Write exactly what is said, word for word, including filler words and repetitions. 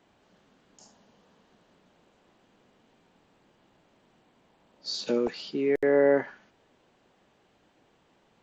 So here,